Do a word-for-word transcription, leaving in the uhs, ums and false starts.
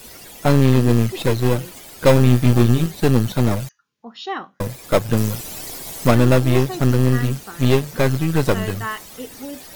आंनि लोगोनि फिसाजोआ गावनि बिबैनि जोनोम सानाव गाबदोंमोन मानोना बियो सानदोंमोन दि बियो गाज्रि रोजाबदों